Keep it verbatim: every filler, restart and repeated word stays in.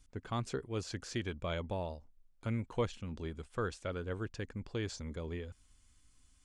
The concert was succeeded by a ball, unquestionably the first that had ever taken place in Gallia.